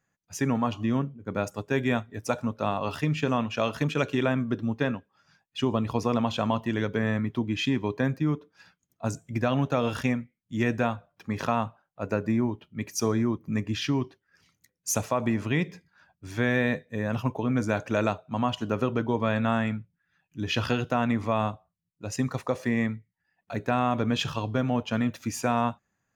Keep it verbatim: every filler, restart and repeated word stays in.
עשינו ממש דיון לגבי האסטרטגיה, יצקנו את הערכים שלנו, שהערכים של הקהילה הם בדמותנו. שוב, אני חוזר למה שאמרתי לגבי מיתוג אישי ואותנטיות, אז הגדרנו את הערכים, ידע, תמיכה, הדדיות, מקצועיות, נגישות, שפה בעברית, ואנחנו קוראים לזה הכללה, ממש לדבר בגובה העיניים, לשחרר את העניבה, לשים כפכפים. הייתה במשך הרבה מאוד שנים תפיסה